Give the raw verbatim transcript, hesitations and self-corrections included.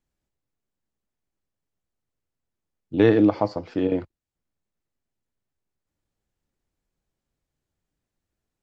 ليه؟ ايه اللي حصل؟ في ايه؟